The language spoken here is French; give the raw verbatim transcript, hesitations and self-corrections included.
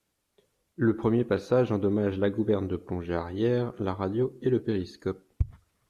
Le premier passage endommage la gouverne de plongée arrière, la radio et le périscope.